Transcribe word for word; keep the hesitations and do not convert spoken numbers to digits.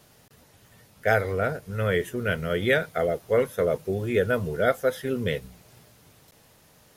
Carla no és una noia a la qual se la pugui enamorar fàcilment.